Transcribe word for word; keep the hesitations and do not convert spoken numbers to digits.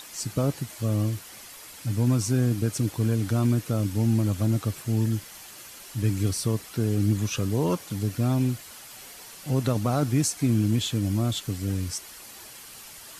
סיפרתי כבר, האלבום הזה בעצם כולל גם את האלבום הלבן הכפול בגרסות מבושלות, וגם עוד ארבעה דיסקים למי שממש כזה